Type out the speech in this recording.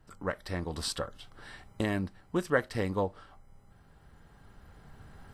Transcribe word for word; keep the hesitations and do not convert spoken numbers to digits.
rectangle to start. And with rectangle,